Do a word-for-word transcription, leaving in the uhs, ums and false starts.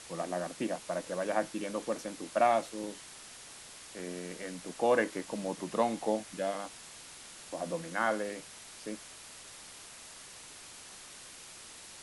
o las lagartijas, para que vayas adquiriendo fuerza en tus brazos, eh, en tu core, que es como tu tronco, ya los abdominales, ¿sí?